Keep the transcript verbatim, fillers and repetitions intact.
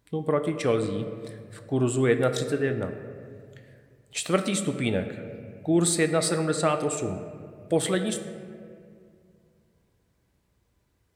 No, proti Chelsea v kurzu jedna třicet jedna. Čtvrtý stupínek, kurz jedna sedmdesát osm. Poslední